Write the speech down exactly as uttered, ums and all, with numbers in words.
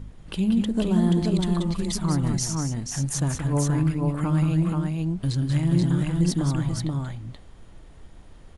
came to the land he took his harness, and sat roaring and crying as a man out of his mind.